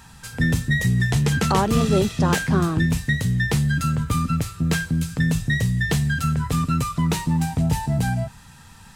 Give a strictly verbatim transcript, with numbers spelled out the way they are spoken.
audiolink dot com